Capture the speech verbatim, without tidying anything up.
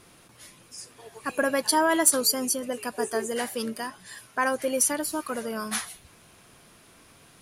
Aprovechaba las ausencias del capataz de la finca para utilizar su acordeón.